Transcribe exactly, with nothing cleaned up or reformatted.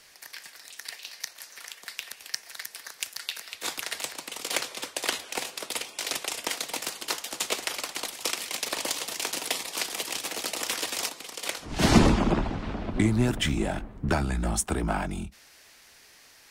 Energia dalle nostre mani.